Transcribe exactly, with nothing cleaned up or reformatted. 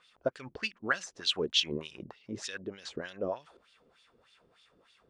A complete rest is what you need, he said to Miss Randolph.